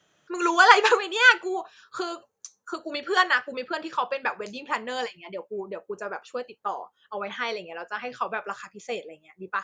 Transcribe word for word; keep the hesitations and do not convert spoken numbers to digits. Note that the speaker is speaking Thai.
มึงรู้อะไรบ้างไหมเนี่ยกูคือคือกูมีเพื่อนนะกูมีเพื่อนที่เขาเป็นแบบ wedding planner อะไรเงี้ยเดี๋ยวกูเดี๋ยวกูจะแบบช่วยติดต่อเอาไว้ให้อะไรเงี้ยแล้วจะให้เขาแบบราคาพิเศษอะไรเงี้ยดีปะ